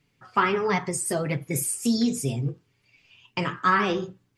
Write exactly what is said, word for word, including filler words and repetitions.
final episode of the season, and I